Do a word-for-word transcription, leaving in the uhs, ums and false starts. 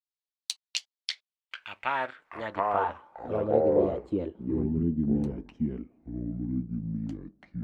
Apar nyadi par. Romre gi mia achiel. Romre gi mia achiel. Romre gi mia achiel.